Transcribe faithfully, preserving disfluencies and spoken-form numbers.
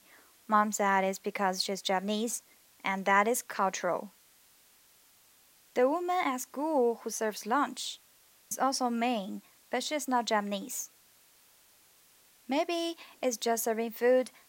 Mom said it's because she's Japanese, and that is cultural. The woman at school who serves lunch is also Maine, but she's not Japanese. Maybe it's just serving food